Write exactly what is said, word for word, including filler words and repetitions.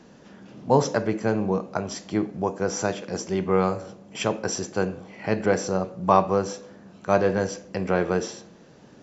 Most applicants were unskilled workers such as labourers, shop assistants, hairdressers, barbers, gardeners and drivers.